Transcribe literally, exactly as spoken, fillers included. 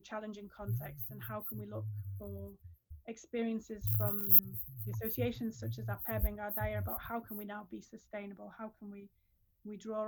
challenging contexts, and how can we look for experiences from the associations such as Apeb and Gardaia about how can we now be sustainable, how can we we draw